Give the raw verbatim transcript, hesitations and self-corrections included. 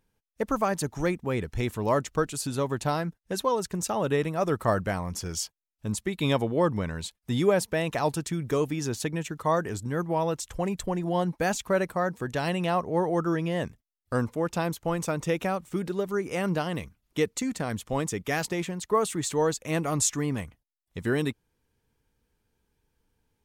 It provides a great way to pay for large purchases over time, as well as consolidating other card balances. And speaking of award winners, the U S Bank Altitude Go Visa Signature Card is NerdWallet's twenty twenty-one Best Credit Card for dining out or ordering in. Earn four times points on takeout, food delivery, and dining. Get two times points at gas stations, grocery stores, and on streaming. If you're into